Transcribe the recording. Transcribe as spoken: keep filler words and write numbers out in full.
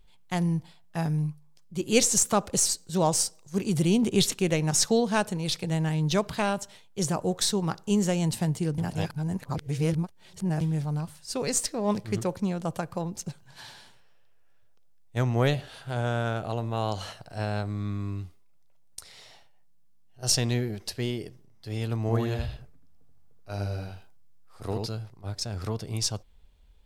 En um, de eerste stap is zoals voor iedereen. De eerste keer dat je naar school gaat, de eerste keer dat je naar je job gaat, is dat ook zo. Maar eens dat je in het ventiel bent, ja. dan ga je veel maar daar niet meer vanaf. Zo is het gewoon. Ik weet ook niet hoe dat, dat komt. Heel mooi, uh, allemaal. Um, dat zijn nu twee, twee hele mooie, uh, grote, maak ze, grote initiatieven.